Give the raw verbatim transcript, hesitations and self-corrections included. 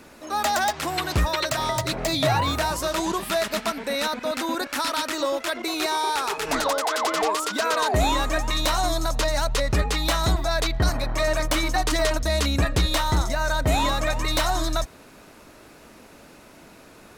खून खोलदा इक यारी दा जरूर फेक बंदियां तो दूर खारा दिलों कड्डियां यारा दियां गड्डियां नब्बे हाथे चड्डियां वैरी टंग के रखी ते छेड़दे नी नड्डियां यारा दियां गड्डियां